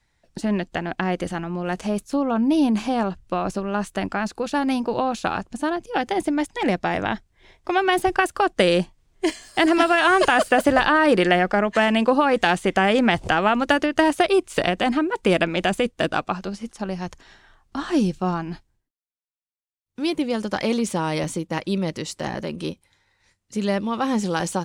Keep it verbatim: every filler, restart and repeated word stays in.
synnyttänyt äiti sanoi mulle, että hei, sulla on niin helppoa sun lasten kanssa, kun sä niin kuin osaat. Mä sanoin, että joo, että ensimmäistä neljä päivää, kun mä menen sen kanssa kotiin. Enhän mä voi antaa sitä sille äidille, joka rupeaa niin kuin hoitaa sitä ja imettää, vaan mun täytyy tehdä se itse. Että enhän mä tiedä, mitä sitten tapahtuu. Sitten se oli ihan, että aivan. Mietin vielä tuota Elisaa ja sitä imetystä jotenkin. Silleen, mua vähän sellainen